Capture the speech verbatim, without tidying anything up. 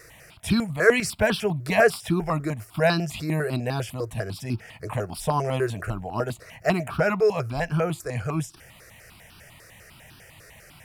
two very special guests, two of our good friends here in Nashville, Tennessee, incredible songwriters, incredible artists, and incredible event hosts. They host